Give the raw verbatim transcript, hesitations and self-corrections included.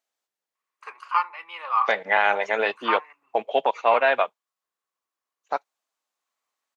ถึงขั้นไอ้นี่เลยเหรอแต่งงานอะไรงั้นเลยพี่แบบผมคบกับเขาได้แบบสัก